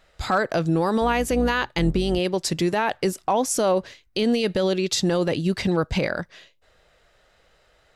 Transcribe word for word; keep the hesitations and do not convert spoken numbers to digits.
part of normalizing that and being able to do that is also in the ability to know that you can repair.